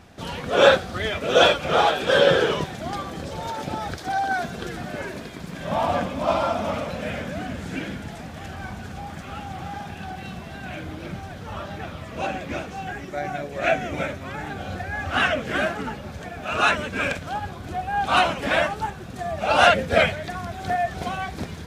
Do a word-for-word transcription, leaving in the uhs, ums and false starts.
I don't care. I like it there. I like it there.